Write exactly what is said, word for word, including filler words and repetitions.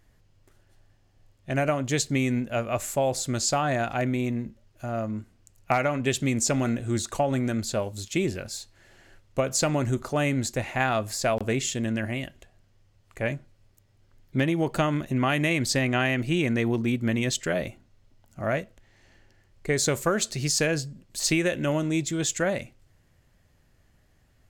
And I don't just mean a, a false Messiah. I mean, um, I don't just mean someone who's calling themselves Jesus, but someone who claims to have salvation in their hand. Okay? Many will come in my name saying, I am he, and they will lead many astray. All right? Okay, so first he says, see that no one leads you astray.